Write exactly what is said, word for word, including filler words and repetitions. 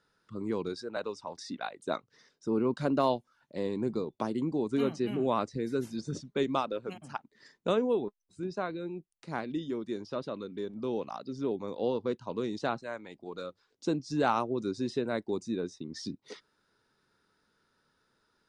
朋友的现在都吵起来这样，所以我就看到诶那个百灵果这个节目啊，嗯嗯前一阵子就是被骂得很惨、嗯、然后因为我私下跟凯莉有点小小的联络啦，就是我们偶尔会讨论一下现在美国的政治啊，或者是现在国际的形势。